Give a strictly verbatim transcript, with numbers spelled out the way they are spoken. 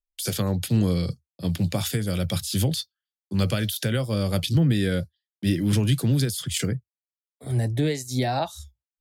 ça fait un pont, euh, un pont parfait vers la partie vente. On a parlé tout à l'heure euh, rapidement, mais, euh, mais aujourd'hui, comment vous êtes structuré ? On a deux S D R.